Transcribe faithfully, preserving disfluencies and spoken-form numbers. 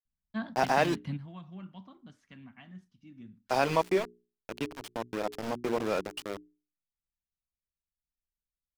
لأ ك هل كان كان هو هو البطل، بس كان معاه ناس كتير جدًا. هل مافيا؟ أكيد مش مافيا عشان مافيا برضه أقدم شوية.